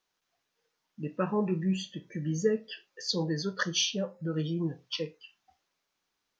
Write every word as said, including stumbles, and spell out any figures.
Les parents d'August Kubizek sont des Autrichiens d'origine tchèque.